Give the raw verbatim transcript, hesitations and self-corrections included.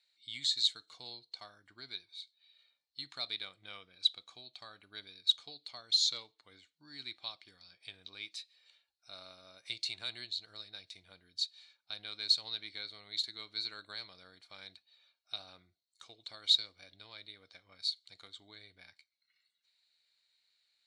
Uses for coal tar derivatives. You probably don't know this, but coal tar derivatives, coal tar soap was really popular in the late uh, eighteen hundreds and early nineteen hundreds. I know this only because when we used to go visit our grandmother, we'd find um, coal tar soap. I had no idea what that was. That goes way back.